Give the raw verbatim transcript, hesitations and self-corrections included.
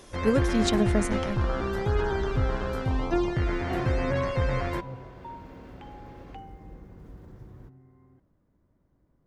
We looked at each other for a second.